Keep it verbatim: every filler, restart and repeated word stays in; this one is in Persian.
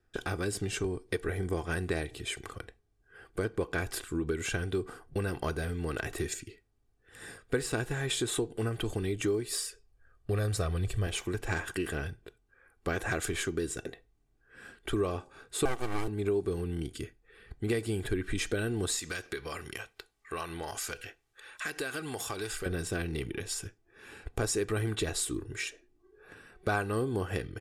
عوض میشه و ابراهیم واقعا درکش میکنه. باید با قتل روبرو شند و اونم آدم منعطفیه. ولی ساعت هشت صبح اونم تو خونه جویس، اونم زمانی که مشغول تحقیقند، باید حرفش رو بزنه. تو راه سراغ ران میره و به اون میگه میگه اگه اینطوری پیش برن مصیبت به بار میاد. ران موافقه، حداقل مخالف به نظر نمیرسه. پس ابراهیم جسور میشه. برنامه مهمه.